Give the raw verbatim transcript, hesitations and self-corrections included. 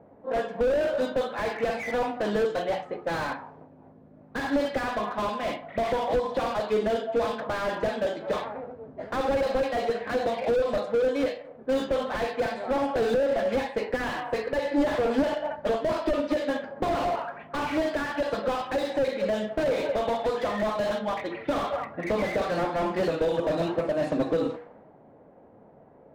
Rồi bữa cứ tương ai tiếng trong từ lư và đẹp xịt cả ăn lên ca bằng khóm này bằng bông ôn trong ở kia nơi choang ba dân nơi thì chọn ao quay ở đây là dân ai bằng ôn mà vừa liệt cứ tương ai tiếng trong từ lư và đẹp xịt cả thì cái đây nhạc rồi lết rồi bóp chân chết nâng bỏ ăn lên ca kia tổng cộng ấy xây thì nâng tê bằng bông ôn trong ngoan là nâng ngoan thì chọn thì tôi mà chọn là nó không kia là bông và nâng con này sẽ mà cưng